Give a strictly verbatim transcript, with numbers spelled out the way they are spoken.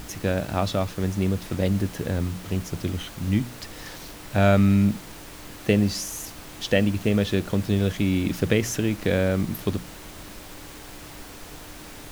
anschaffen, wenn es niemand verwendet, ähm, bringt es natürlich nichts. Ähm, dann ist das ständige Thema ist eine kontinuierliche Verbesserung ähm, von der